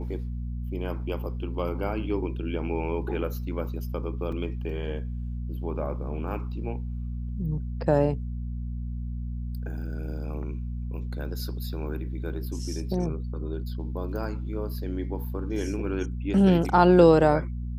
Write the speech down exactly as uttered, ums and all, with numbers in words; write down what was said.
che fine abbia fatto il bagaglio, controlliamo che la stiva sia stata totalmente svuotata. Un attimo. Ok. Ehm, ok, adesso possiamo verificare subito Sì. insieme lo stato del suo bagaglio. Se mi può fornire il numero del Mm, biglietto di ticket del allora, bagaglio.